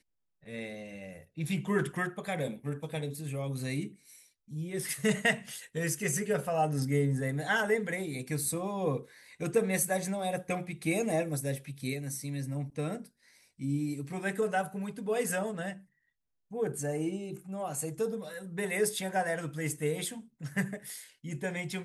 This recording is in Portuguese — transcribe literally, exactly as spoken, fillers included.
É, enfim, curto, curto pra caramba, curto pra caramba esses jogos aí. E eu esque- eu esqueci que eu ia falar dos games aí. mas- Ah, lembrei, é que eu sou. Eu também, a cidade não era tão pequena, era uma cidade pequena, assim, mas não tanto. E o problema é que eu andava com muito boyzão, né? Putz, aí, nossa, aí todo. Beleza, tinha a galera do PlayStation e também tinha